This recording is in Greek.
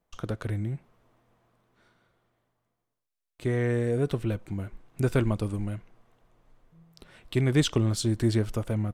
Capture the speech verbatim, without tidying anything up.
κατακρίνει. Και δεν το βλέπουμε. Δεν θέλουμε να το δούμε. Και είναι δύσκολο να συζητήσει για αυτά τα θέματα.